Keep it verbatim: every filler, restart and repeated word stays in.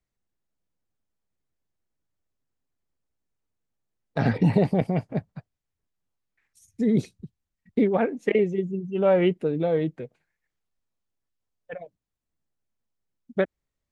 Sí, igual, sí, sí, sí, sí lo he visto, sí lo he visto. Pero,